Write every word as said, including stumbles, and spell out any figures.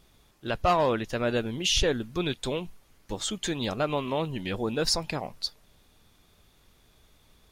La parole est à Madame Michèle Bonneton, pour soutenir l'amendement numéro neuf cent quarante.